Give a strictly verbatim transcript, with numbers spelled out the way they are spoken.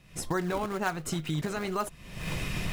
where no one would have a T P. Because I mean, let's